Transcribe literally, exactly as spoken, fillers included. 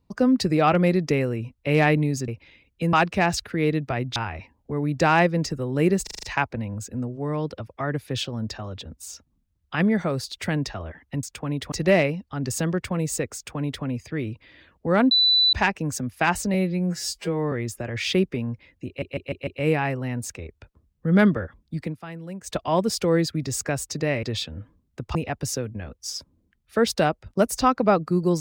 Welcome to the Automated Daily, A I News Day, in the podcast created by J I, where we dive into the latest happenings in the world of artificial intelligence. I'm your host, Trend Teller, and it's twenty twenty. Today, on December twenty-sixth, twenty twenty-three, we're unpacking some fascinating stories that are shaping the A I landscape. Remember, you can find links to all the stories we discussed today in addition, the episode notes. First up, let's talk about Google's